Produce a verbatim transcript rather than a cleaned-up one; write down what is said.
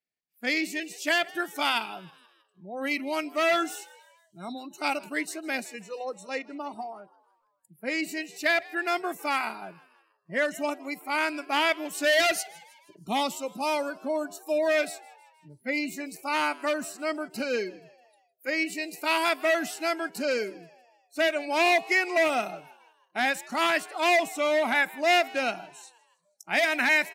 Ephesians chapter five. I'm going to read one verse, and I'm going to try to preach a message the Lord's laid to my heart. Ephesians chapter number five. Here's what we find the Bible says. Apostle Paul records for us in Ephesians five verse number two. Ephesians five verse number two. Said, and walk in love, as Christ also hath loved us, and hath